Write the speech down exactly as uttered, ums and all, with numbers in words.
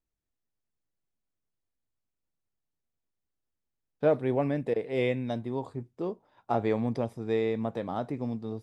Claro, pero igualmente en el antiguo Egipto había un montonazo de matemáticos, un montón